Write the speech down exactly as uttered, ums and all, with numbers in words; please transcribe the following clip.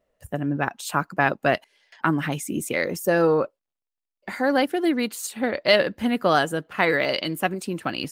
that I'm about to talk about, but on the high seas here. So her life really reached her uh, pinnacle as a pirate in seventeen twenty.